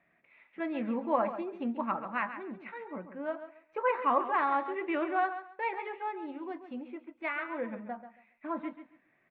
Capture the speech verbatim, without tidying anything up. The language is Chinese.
说你如果心情不好的话，他说你唱一会儿歌就会好转哦。就是比如说，对，他就说你如果情绪不佳或者什么的，然后我就